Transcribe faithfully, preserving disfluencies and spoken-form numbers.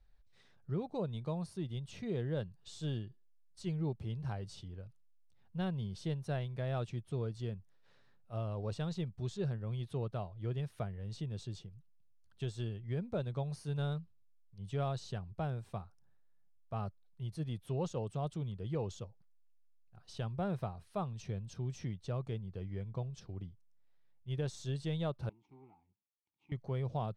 如果你公司已经确认是进入平台期了，那你现在应该要去做一件呃，我相信不是很容易做到，有点反人性的事情，就是原本的公司呢，你就要想办法把你自己左手抓住你的右手，啊，想办法放权出去，交给你的员工处理。你的时间要腾出来，去规划